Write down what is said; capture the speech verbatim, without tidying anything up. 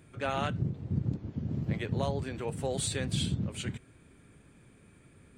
guard and get lulled into a false sense of security.